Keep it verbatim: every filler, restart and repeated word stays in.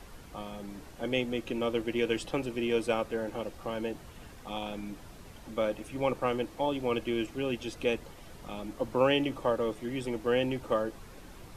Um, I may make another video. There's tons of videos out there on how to prime it. Um, but if you want to prime it, all you want to do is really just get um, a brand new card. Or if you're using a brand new card,